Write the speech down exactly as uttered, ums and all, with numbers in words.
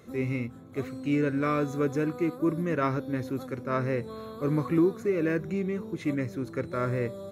देखते हैं कि फ़कीर अल्लाह अज़्ज़ व जल के कुर्ब में राहत महसूस करता है और मखलूक से अलहदगी में खुशी महसूस करता है।